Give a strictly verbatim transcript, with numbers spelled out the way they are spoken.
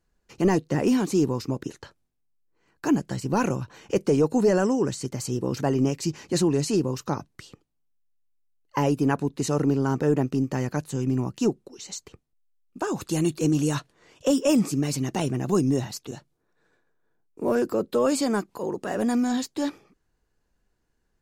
ja näyttää ihan siivousmopilta. Kannattaisi varoa, ettei joku vielä luule sitä siivousvälineeksi ja sulje siivouskaappiin. Äiti naputti sormillaan pöydän pintaa ja katsoi minua kiukkuisesti. Vauhtia nyt, Emilia. Ei ensimmäisenä päivänä voi myöhästyä. Voiko toisena koulupäivänä myöhästyä?